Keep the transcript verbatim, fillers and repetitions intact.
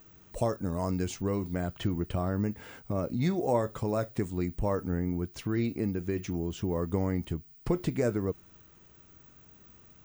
partner on this roadmap to retirement. Uh, you are collectively partnering with three individuals who are going to put together a